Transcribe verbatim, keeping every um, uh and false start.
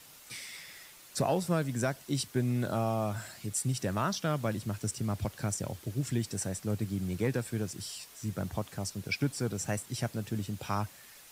Zur Auswahl, wie gesagt, ich bin äh, jetzt nicht der Maßstab, weil ich mache das Thema Podcast ja auch beruflich. Das heißt, Leute geben mir Geld dafür, dass ich sie beim Podcast unterstütze. Das heißt, ich habe natürlich ein paar